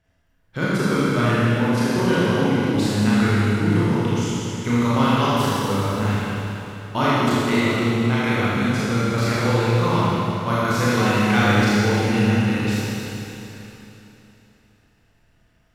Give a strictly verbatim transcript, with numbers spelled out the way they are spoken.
Hömpsäpöppäinen on se todella omituisen näköinen ujokotus, jonka vain lapset voivat nähdä. Aikuiset eivät tunnu näkevän hömpsäpömppäsiä ollenkaan, vaikka sellainen kävelisi ohi nenän edestä.